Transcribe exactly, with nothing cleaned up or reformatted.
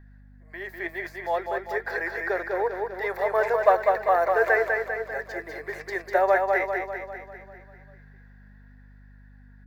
मी Phoenix mall मध्ये खरेदी करतो तेव्हा माझं पाकिट मारलं जाईल याची नेहमीच चिंता वाटते.